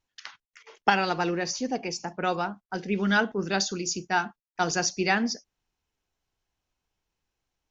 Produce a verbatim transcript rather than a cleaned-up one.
Per a la valoració d'aquesta prova, el tribunal podrà sol·licitar que els aspirants